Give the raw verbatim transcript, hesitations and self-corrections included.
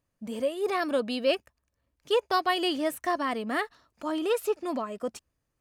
धेरै राम्रो विवेक! के तपाईँले यसका बारेमा पहिल्यै सिक्नुभएको थियो?